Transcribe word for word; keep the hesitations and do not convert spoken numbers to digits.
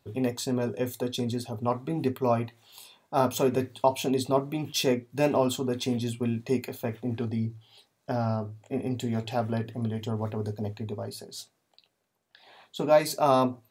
in X M L, if the changes have not been deployed, uh, sorry, the option is not being checked, then also the changes will take effect into the uh, in, into your tablet, emulator, whatever the connected device is. So guys, um,